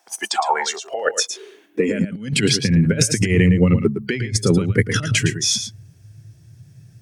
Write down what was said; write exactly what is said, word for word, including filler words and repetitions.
Vitali's report. They had no interest in investigating one of the biggest Olympic countries.